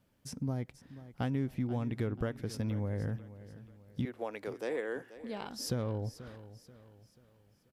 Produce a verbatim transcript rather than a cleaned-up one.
Like, I knew if you wanted to go to breakfast anywhere, you'd want to go there. Yeah. So,